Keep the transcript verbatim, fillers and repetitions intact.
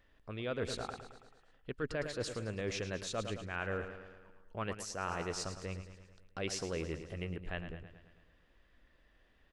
On the other side, it protects us from the notion that subject matter on its side is something isolated and independent.